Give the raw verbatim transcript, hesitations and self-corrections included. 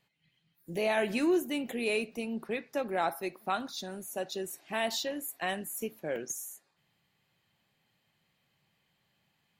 They are used in creating cryptographic functions such as hashes and ciphers.